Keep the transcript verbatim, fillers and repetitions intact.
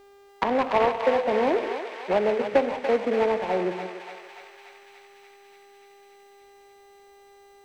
انا خلاص كده تمام ولا لسه محتاج ان انا اتعالج؟